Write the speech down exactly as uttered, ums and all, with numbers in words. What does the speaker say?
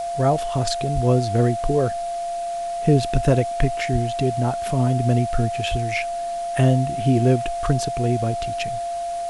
Ralph Hoskin was very poor. His pathetic pictures did not find many purchasers, and he lived principally by teaching.